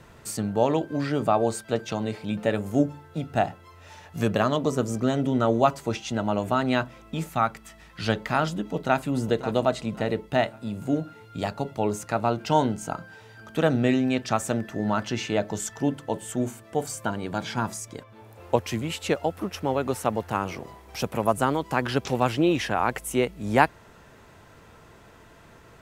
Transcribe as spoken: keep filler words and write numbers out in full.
symbolu używało splecionych liter W i P. Wybrano go ze względu na łatwość namalowania i fakt, że każdy potrafił zdekodować litery P i W jako Polska walcząca, które mylnie czasem tłumaczy się jako skrót od słów Powstanie Warszawskie. Oczywiście oprócz małego sabotażu przeprowadzano także poważniejsze akcje, jak